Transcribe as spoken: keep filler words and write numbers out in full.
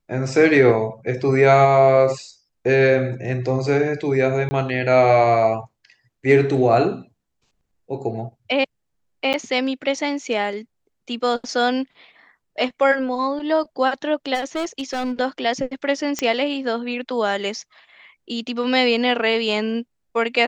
En serio, estudias, em, entonces estudias de manera virtual o cómo? Es, es semipresencial, tipo son, es por módulo cuatro clases y son dos clases presenciales y dos virtuales. Y tipo me viene re bien porque